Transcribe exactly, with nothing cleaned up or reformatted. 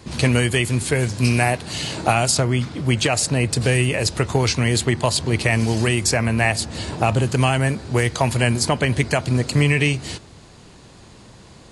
Can move even further than that, uh, so we, we just need to be as precautionary as we possibly can. We'll re-examine that, uh, but at the moment we're confident it's not been picked up in the community.